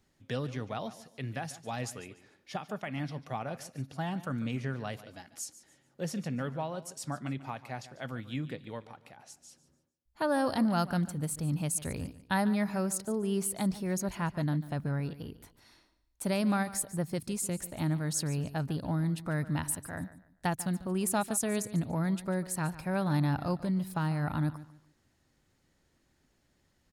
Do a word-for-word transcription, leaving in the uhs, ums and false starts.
Build your wealth, invest wisely, shop for financial products, and plan for major life events. Listen to NerdWallet's Smart Money Podcast wherever you get your podcasts. Hello and welcome to This Day in History. I'm your host, Elise, and here's what happened on February eighth. Today marks the fifty-sixth anniversary of the Orangeburg Massacre. That's when police officers in Orangeburg, South Carolina, opened fire on a